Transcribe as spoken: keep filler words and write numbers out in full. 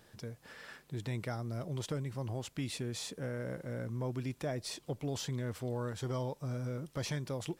Dus denk aan uh, ondersteuning van hospices, uh, uh, mobiliteitsoplossingen voor zowel uh, patiënten als